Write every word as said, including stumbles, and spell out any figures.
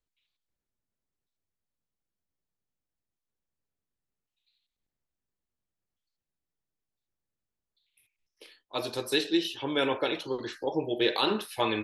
Also tatsächlich haben wir ja noch gar nicht darüber gesprochen, wo wir anfangen